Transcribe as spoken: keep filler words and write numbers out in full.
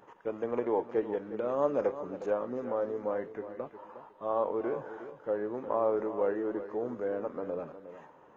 ഗ്രന്ഥങ്ങളിലും ഒക്കെ എല്ലാ നിലക്കും ജാമ്യമാന്യമായിട്ടുള്ള ആ ഒരു കഴിവും ആ ഒരു വഴിയൊരുക്കവും വേണം എന്നതാണ്.